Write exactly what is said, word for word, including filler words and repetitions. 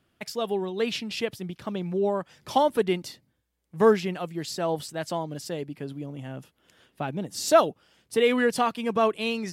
next level relationships and become a more confident version of yourselves. That's all I'm going to say because we only have five minutes. So today we are talking about anxiety.